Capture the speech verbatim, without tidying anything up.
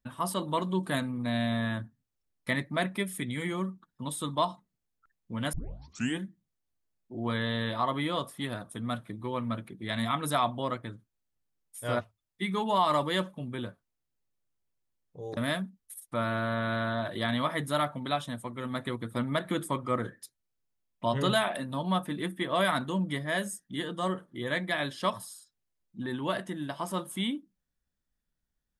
حصل برضو كان آه، كانت مركب في نيويورك في نص البحر، وناس كتير وعربيات فيها في المركب، جوه المركب يعني عامله زي عباره كده. ففي اه. جوه عربيه بقنبله. اوه. تمام. ف يعني واحد زرع قنبله عشان يفجر المركب وكده، فالمركب اتفجرت. مم. فطلع ان هما في الاف بي اي عندهم جهاز يقدر يرجع الشخص للوقت اللي حصل فيه